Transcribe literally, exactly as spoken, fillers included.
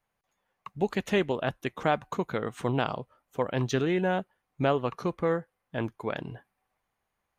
Book a table at the Crab Cooker for now for Angelina, Melva Cooper and Gwen.